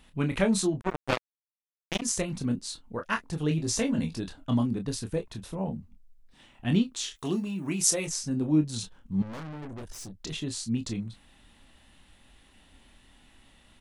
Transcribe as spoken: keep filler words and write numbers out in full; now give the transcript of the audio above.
When the council these sentiments were actively disseminated among the disaffected throng, and each gloomy recess in the woods murmured with seditious meetings.